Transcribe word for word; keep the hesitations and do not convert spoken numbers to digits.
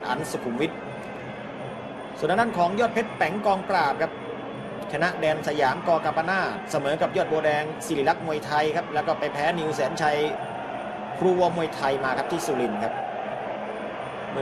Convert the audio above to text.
อันสุขุมวิทส่วนด้านของยอดเพชรแป๋งกองปราบครับชนะแดนสยามกกาปนาทเสมอกับยอดบัวแดงศิริลักษณ์มวยไทยครับแล้วก็ไปแพ้นิวแสนชัยครูวัวมวยไทยมาครับที่สุรินทร์ครับ